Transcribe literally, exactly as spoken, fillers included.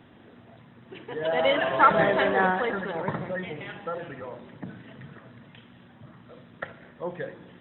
That is proper tentative placement. Okay.